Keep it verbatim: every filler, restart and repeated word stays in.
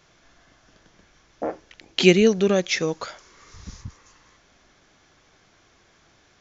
кирилл дурачок